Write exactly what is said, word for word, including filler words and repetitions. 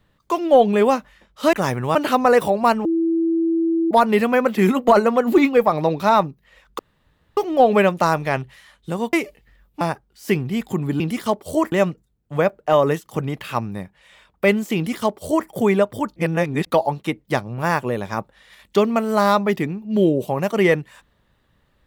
ก็งงเลยว่าเฮ้ยกลายเป็นว่ามันทำอะไรของมันบอลนี่ทำไมมันถือลูกบอลแล้วมันวิ่งไปฝั่งตรงข้ามก็งงไปตามๆกันแล้วก็มาสิ่งที่คุณวิลลิงที่เขาพูดเรื่องเว็บเอลลิสคนนี้ทำเนี่ยเป็นสิ่งที่เขาพูดคุยแล้วพูดกันในเกาะอังกฤษอย่างมากเลยแหละครับจนมันลามไปถึงหมู่ของนักเรียน